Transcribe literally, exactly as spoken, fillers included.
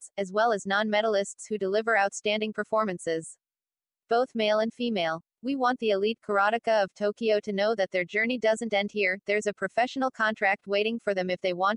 medalists, as well as non-medalists who deliver outstanding performances. Both male and female. We want the elite karateka of Tokyo to know that their journey doesn't end here. There's a professional contract waiting for them if they want